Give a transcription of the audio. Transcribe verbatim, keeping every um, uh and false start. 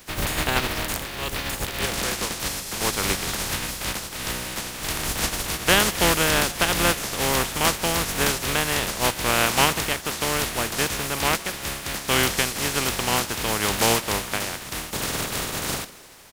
And not be afraid of water leakage. Then for the tablets or smartphones, there's many of uh, mounting accessories like this in the market, so you can easily mount it on your boat or kayak.